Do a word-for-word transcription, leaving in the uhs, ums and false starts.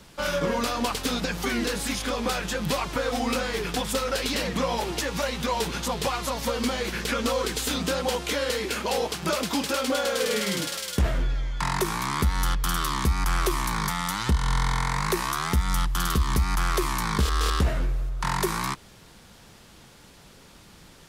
Rulă mă atât de fin de zici că mergem doar pe ulei. Poți să ne iei, bro, ce vrei, drog sau bani sau femei, că noi suntem ok, o dăm cu temei.